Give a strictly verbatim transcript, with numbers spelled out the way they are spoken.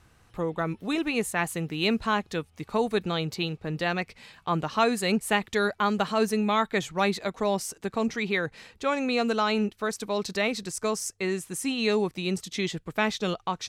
programme, we'll be assessing the impact of the COVID nineteen pandemic on the housing sector and the housing market right across the country here. Joining me on the line, first of all, today to discuss is the C E O of the Institute of Professional